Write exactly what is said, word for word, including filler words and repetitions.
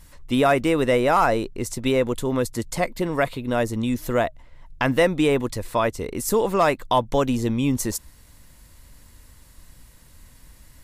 The idea with A I is to be able to almost detect and recognize a new threat and then be able to fight it. It's sort of like our body's immune system.